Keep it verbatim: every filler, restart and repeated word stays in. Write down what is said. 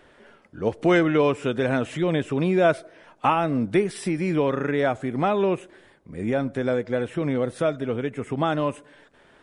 Los pueblos de las Naciones Unidas han decidido reafirmarlos mediante la Declaración Universal de los Derechos Humanos,